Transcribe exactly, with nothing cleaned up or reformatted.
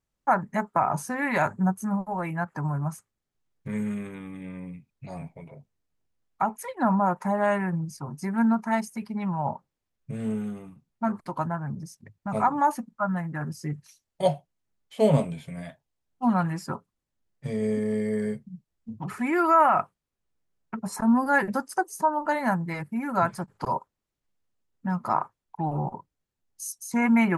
まあ、やっぱ、それよりは夏の方がいいなって思います。うーん、なるほど。暑いのはまだ耐えられるんですよ。自分の体質的にも、うーん、なんとかなるんですね。なんか、あんはい。ま汗かかないんであるし、あ、そうなんですね。そうなんですよ。へえ、冬は、やっぱ寒がり、どっちかって寒がりなんで、冬がちょっと、なんか、こう、生命